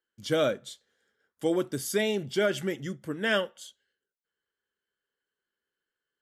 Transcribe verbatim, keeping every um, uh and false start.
judge. For with the same judgment you pronounce,